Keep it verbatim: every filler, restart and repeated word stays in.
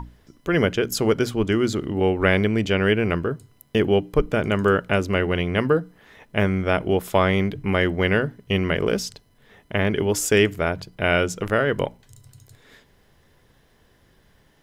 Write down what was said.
Pretty much it. So what this will do is it will randomly generate a number. It will put that number as my winning number, and that will find my winner in my list, and it will save that as a variable.